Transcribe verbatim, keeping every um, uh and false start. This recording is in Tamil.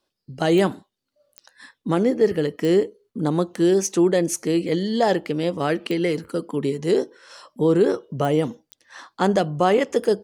பயம். மனிதர்களுக்கு, நமக்கு, ஸ்டூடெண்ட்ஸ்க்கு எல்லாருக்குமே வாழ்க்கையில் இருக்கக்கூடியது ஒரு பயம். அந்த பயத்துக்கு